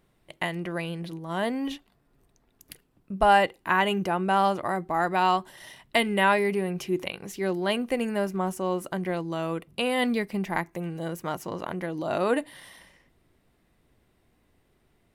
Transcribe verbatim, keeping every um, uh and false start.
end range lunge, but adding dumbbells or a barbell, and now you're doing two things. You're lengthening those muscles under load and you're contracting those muscles under load.